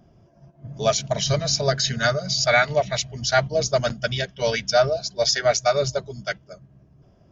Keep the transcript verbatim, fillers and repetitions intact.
Les persones seleccionades seran les responsables de mantenir actualitzades les seves dades de contacte.